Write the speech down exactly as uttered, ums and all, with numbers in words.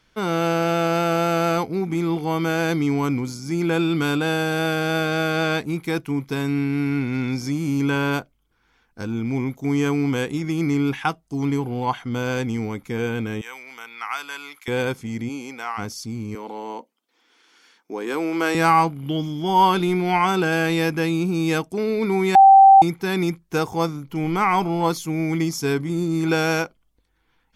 بالغمام ونزل الملائكة تنزيلا الملك يومئذ الحق للرحمن وكان يوما على الكافرين عسيرا ويوم يعض الظالم على يديه يقول يا ليتني اتخذت مع الرسول سبيلا